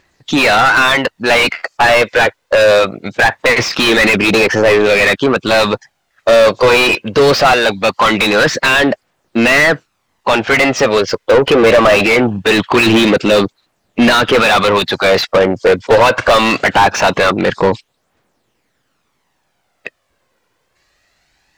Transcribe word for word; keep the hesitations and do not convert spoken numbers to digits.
किया and like I practice की मैंने ब्रीदिंग एक्सरसाइज वगैरह की, मतलब uh, कोई दो साल लगभग कॉन्टिन्यूस, एंड मैं कॉन्फिडेंस से बोल सकता हूँ कि मेरा माइग्रेन बिल्कुल ही मतलब ना के बराबर हो चुका है इस पॉइंट पे। बहुत कम अटैक्स आते हैं अब मेरे को।